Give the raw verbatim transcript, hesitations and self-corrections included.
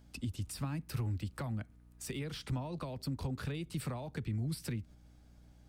in die zweite Runde gegangen. Das erste Mal geht es um konkrete Fragen beim Austritt.